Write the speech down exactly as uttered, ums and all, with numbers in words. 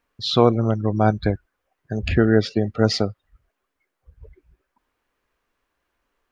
solemn and romantic, and curiously impressive.